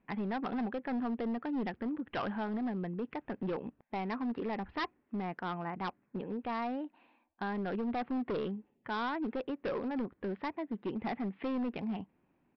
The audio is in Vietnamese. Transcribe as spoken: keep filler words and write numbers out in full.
À, thì nó vẫn là một cái kênh thông tin, nó có nhiều đặc tính vượt trội hơn nếu mà mình biết cách tận dụng. Và nó không chỉ là đọc sách mà còn là đọc những cái uh, nội dung đa phương tiện, có những cái ý tưởng nó được từ sách nó được chuyển thể thành phim đi chẳng hạn.